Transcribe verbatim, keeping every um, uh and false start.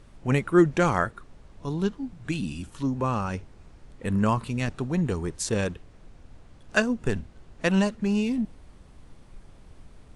When it grew dark, a little bee flew by, and knocking at the window it said, "Open, and let me in."